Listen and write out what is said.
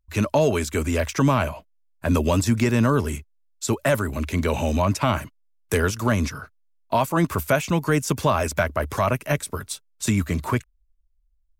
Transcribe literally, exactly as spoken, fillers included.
can always go the extra mile, and the ones who get in early so everyone can go home on time. There's Grainger, offering professional-grade supplies backed by product experts so you can quickly